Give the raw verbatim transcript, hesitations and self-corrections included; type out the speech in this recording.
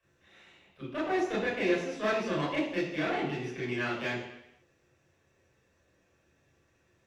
Tutto questo perché gli assessuali sono effettivamente discriminati.